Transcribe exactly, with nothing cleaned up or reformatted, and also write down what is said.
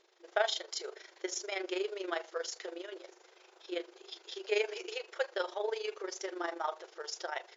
confession to. This man gave me my first communion. He had, he gave me, he put the Holy Eucharist in my mouth the first time.